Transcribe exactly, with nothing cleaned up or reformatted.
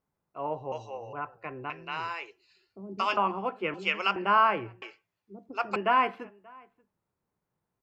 โอ้โห โอ้โห รับกันได้ กันได้ ตอน ตอนเขาก็เขียน เขียนว่ารับ กันได้ รับกันได้ซึ่ง